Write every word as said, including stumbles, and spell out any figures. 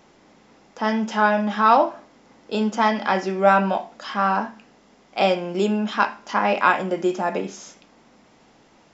Tan Tarn How Intan Azura Mokhtar and Lim Hak Tai are in the database